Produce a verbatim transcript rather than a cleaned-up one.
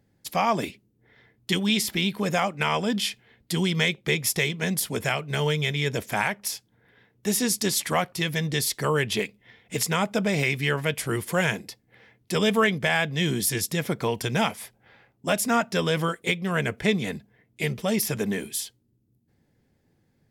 It's folly. Do we speak without knowledge? Do we make big statements without knowing any of the facts? This is destructive and discouraging. It's not the behavior of a true friend. Delivering bad news is difficult enough. Let's not deliver ignorant opinion in place of the news.